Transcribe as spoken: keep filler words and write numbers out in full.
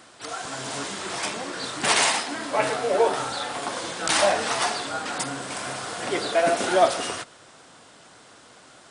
Baixa com o rosto. É. Aqui, pro cara melhor.